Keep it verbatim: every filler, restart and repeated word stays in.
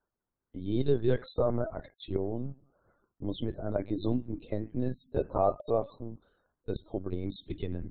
Jede wirksame Aktion muss mit einer gesunden Kenntnis der Tatsachen des Problems beginnen.